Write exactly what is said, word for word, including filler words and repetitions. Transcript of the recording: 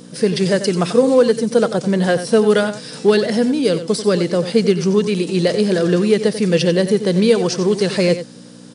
في الجهات المحرومة والتي انطلقت منها الثورة، والأهمية القصوى لتوحيد الجهود لإيلائها الأولوية في مجالات التنمية وشروط الحياة